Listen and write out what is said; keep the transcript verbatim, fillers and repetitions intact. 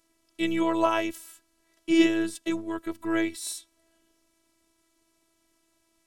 in your life is a work of grace.